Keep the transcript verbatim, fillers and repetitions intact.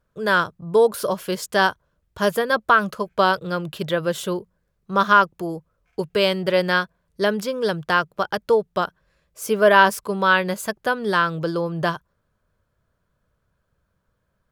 ꯅ ꯕꯣꯛꯁ ꯑꯣꯐꯤꯁꯇ ꯐꯖꯅ ꯄꯥꯡꯊꯣꯛꯄ ꯉꯝꯈꯤꯗ꯭ꯔꯕꯁꯨ, ꯃꯍꯥꯛꯄꯨ ꯎꯄꯦꯟꯗ꯭ꯔꯅ ꯂꯝꯖꯤꯡ ꯂꯝꯇꯥꯛꯄ ꯑꯇꯣꯞꯄ ꯁꯤꯕꯔꯥꯖꯀꯨꯃꯥꯔꯅ ꯁꯛꯇꯝ ꯂꯥꯡꯕ ꯂꯣꯝꯗ